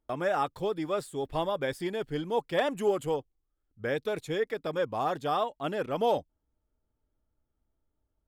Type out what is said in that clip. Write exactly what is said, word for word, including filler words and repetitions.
તમે આખો દિવસ સોફામાં બેસીને ફિલ્મો કેમ જુઓ છો? બહેતર છે કે તમે બહાર જાઓ અને રમો!